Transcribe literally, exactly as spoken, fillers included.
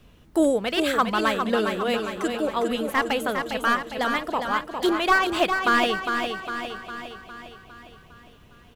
กูไม่ได้ทำอะไรเลยเว้ยคือกูเอาวิงแซ่บไปเสิร์ฟใช่ปะแล้วแม่งก็บอกว่ากินไม่ได้เผ็ดไป